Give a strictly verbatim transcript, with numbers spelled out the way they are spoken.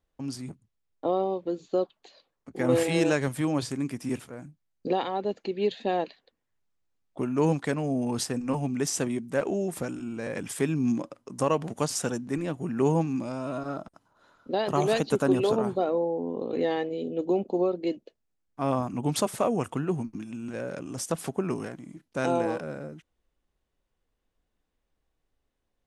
رمزي. اه بالظبط. كان في ولا كان في ممثلين كتير فاهم. عدد كبير فعلا. كلهم كانوا سنهم لسه بيبدأوا، فالفيلم ضرب وكسر الدنيا كلهم. آه، لا راحوا في حتة دلوقتي تانية كلهم بصراحة. بقوا يعني نجوم كبار جدا. اه نجوم صف أول كلهم، ال- الاستاف كله يعني بتاع اه. ال-